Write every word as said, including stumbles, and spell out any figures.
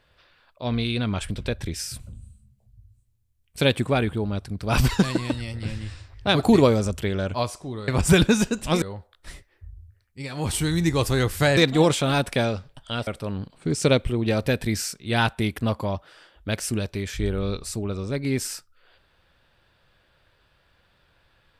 ami nem más, mint a Tetris. Szeretjük, várjuk, jó, mehetünk tovább. Ennyi, ennyi, ennyi, ennyi. Nem, kurva jó az a trailer. Az kurva jó. Az előzött. Az... Jó. Igen, most még mindig ott vagyok fel. Azért gyorsan át kell átverton a főszereplő, ugye a Tetris játéknak a megszületéséről szól ez az egész.